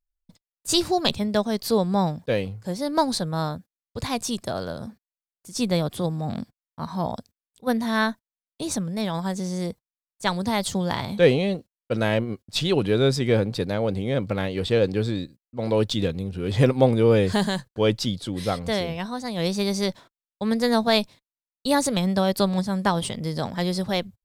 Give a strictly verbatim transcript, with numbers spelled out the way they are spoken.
几乎每天都会做梦，对，可是梦什么不太记得了，只记得有做梦，然后问他诶什么内容的话就是讲不太出来。对，因为本来其实我觉得这是一个很简单的问题，因为本来有些人就是梦都会记得很清楚，有些梦就会不会记住这样子。对，然后像有一些就是我们真的会一样是每天都会做梦，像道玄这种他就是会